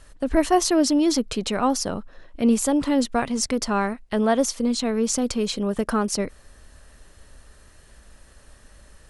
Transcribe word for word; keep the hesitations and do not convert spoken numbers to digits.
The professor was a music teacher also, and he sometimes brought his guitar and let us finish our recitation with a concert.